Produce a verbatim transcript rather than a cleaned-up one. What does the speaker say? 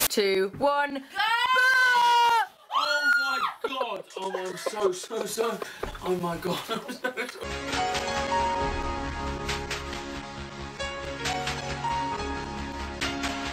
two, one, go! Oh my god! Oh, I'm so, so, so... Oh my god, I'm so, so...